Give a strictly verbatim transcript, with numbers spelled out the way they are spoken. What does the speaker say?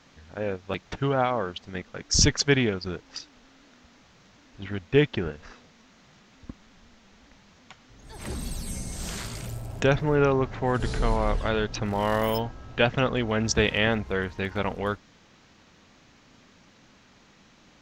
I have like two hours to make like six videos of this. It's ridiculous. Definitely though, look forward to co-op either tomorrow, definitely Wednesday and Thursday because I don't work